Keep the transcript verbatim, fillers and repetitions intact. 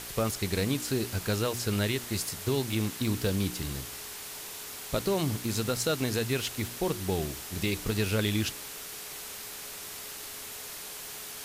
испанской границы оказался на редкость долгим и утомительным. Потом, из-за досадной задержки в Портбоу, где их продержали лишь